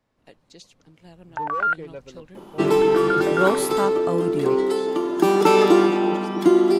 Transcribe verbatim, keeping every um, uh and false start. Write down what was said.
I just, I'm glad I'm not bringing up children. Rostock Audio.